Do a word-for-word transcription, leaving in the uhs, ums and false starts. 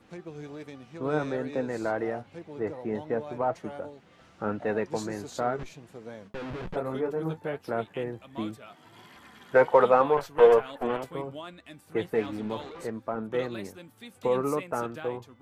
nuevamente en el área de ciencias básicas. Antes de comenzar el desarrollo de nuestra clase en sí, recordamos todos juntos que seguimos en pandemia. Por lo tanto,